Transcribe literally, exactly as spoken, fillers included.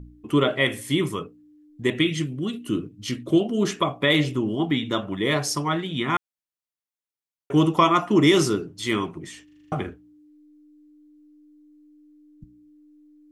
cultura é viva depende muito de como os papéis do homem e da mulher são alinhados de acordo com a natureza de ambos, sabe?